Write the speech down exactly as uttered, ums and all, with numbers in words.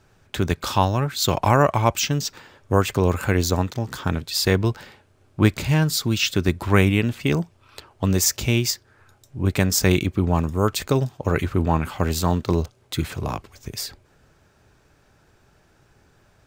to the color. So our options, vertical or horizontal, kind of disable. We can switch to the gradient fill. On this case, we can say if we want vertical or if we want horizontal to fill up with this.